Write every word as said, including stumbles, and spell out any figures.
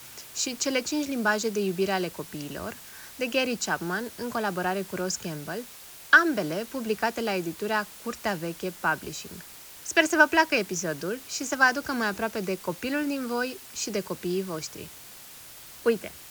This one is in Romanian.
și Cele cinci limbaje de iubire ale copiilor, de Gary Chapman, în colaborare cu Ross Campbell, ambele publicate la editura Curtea Veche Publishing. Sper să vă placă episodul și să vă aducă mai aproape de copilul din voi și de copiii voștri. Uite,